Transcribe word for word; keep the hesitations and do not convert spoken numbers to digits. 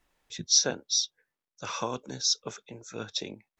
sense, the hardness of inverting